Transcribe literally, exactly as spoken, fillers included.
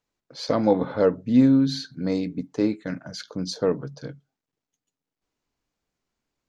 Some of her views may be taken as conservative.